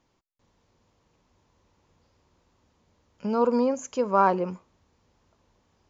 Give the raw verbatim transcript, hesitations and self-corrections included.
нурминский валим